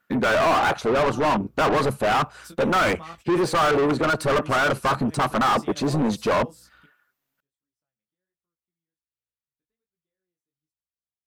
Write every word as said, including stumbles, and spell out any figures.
and go, oh, actually, I was wrong. That was a foul. But no, he decided he was going to tell a player to fucking toughen up, which isn't his job.